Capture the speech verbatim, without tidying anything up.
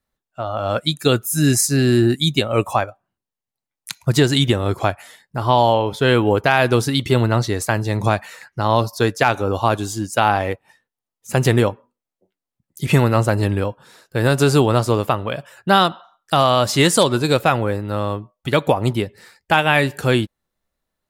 呃一个字是 一点二 块吧，我记得是 一点二 块，然后所以我大概都是一篇文章写三千块，然后所以价格的话就是在三千六百，一篇文章三千六百，对，那这是我那时候的范围。那呃写手的这个范围呢比较广一点，大概可以